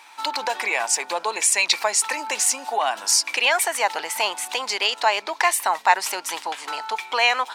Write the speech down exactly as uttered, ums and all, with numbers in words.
Estatuto da Criança e do Adolescente faz trinta e cinco anos. Crianças e adolescentes têm direito à educação para o seu desenvolvimento pleno,